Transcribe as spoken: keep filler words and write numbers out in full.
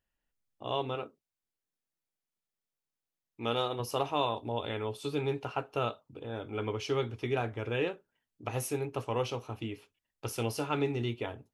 اه ما انا ما انا انا الصراحه ما يعني مبسوط ان انت حتى ب- آه، لما بشوفك بتجري على الجرايه، بحس ان انت فراشه وخفيف. بس نصيحه مني ليك يعني،